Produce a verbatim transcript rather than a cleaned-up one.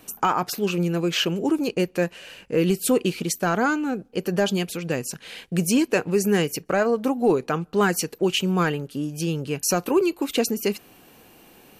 А обслуживание на высшем уровне – это лицо их ресторана, это даже не обсуждается. Где-то, вы знаете, правило другое. Там платят очень маленькие деньги сотруднику, в частности,